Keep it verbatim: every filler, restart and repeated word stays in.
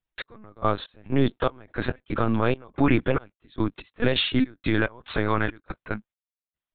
Keskkonnakaaslase nüüd tammeka särki kandva Eino Puri penalti suutis Telesh hiljuti üle otsajoone lükata.